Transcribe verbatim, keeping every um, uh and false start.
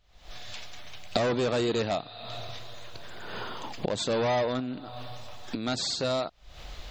أو بغيرها، وسواء مس